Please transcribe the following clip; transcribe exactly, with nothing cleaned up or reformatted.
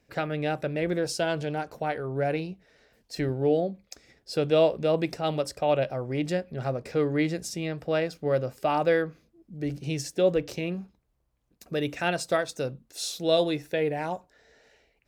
coming up, and maybe their sons are not quite ready to rule. So they'll they'll become what's called a, a regent. You'll have a co-regency in place where the father, he's still the king, but he kind of starts to slowly fade out.